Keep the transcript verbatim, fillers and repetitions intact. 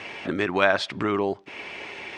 The Midwest, brutal.